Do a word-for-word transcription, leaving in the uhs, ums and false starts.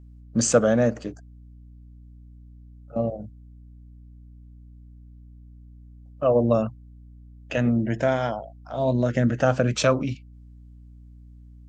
من السبعينات كده. اه. اه والله. كان بتاع اه والله كان بتاع فريد شوقي.